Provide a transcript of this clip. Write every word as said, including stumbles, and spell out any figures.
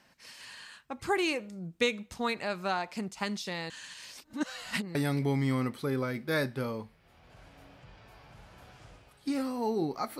a pretty big point of uh, contention. Young Bomi on a play like that, though. Yo, I feel